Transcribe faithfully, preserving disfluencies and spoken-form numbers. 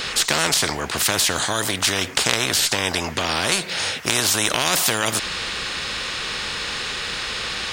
Wisconsin, where Professor Harvey J. Kaye is standing by, is the author of